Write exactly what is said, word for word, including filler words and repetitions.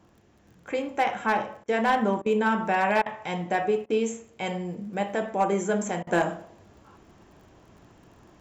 CleanTech Height, Jalan Novena Barat and Diabetes and Metabolism Centre